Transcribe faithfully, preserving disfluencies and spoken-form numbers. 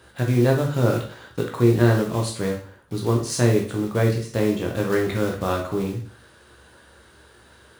Have you never heard that Queen Anne of Austria was once saved from the greatest danger ever incurred by a queen?